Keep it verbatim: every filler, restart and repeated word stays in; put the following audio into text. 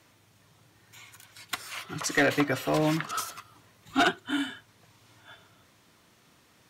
I have to get a bigger phone.